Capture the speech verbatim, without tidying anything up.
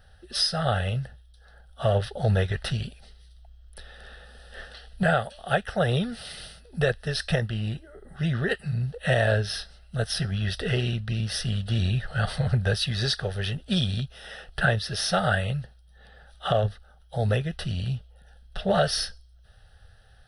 sine of omega t. Now, I claim that this can be rewritten as, let's see, we used a, b, c, d. Well, let's use this coefficient, e, times the sine of omega t plus